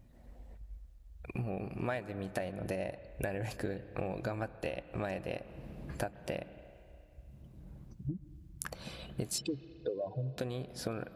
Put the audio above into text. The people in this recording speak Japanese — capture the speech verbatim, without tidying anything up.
もう前で見たいので、なるべくもう頑張って前で立って、でチケットが本当にその